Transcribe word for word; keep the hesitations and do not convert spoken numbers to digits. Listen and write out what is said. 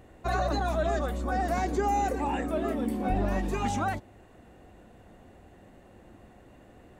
بشويش